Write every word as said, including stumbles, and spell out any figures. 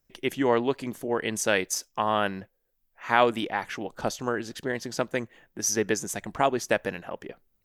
if you are looking for insights on how the actual customer is experiencing something, this is a business that can probably step in and help you.